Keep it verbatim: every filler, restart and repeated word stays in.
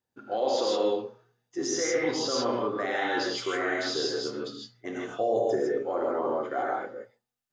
also disabled some of Havana's tram systems and halted automotive traffic.